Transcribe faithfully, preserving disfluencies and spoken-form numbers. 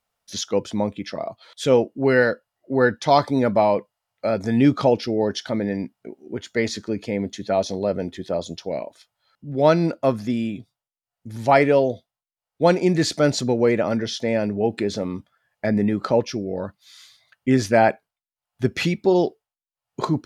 the Scopes monkey trial. So we're we're talking about uh, the new culture war which coming in, which basically came in two thousand eleven, two thousand twelve. One of the vital, one indispensable way to understand wokeism and the new culture war is that the people who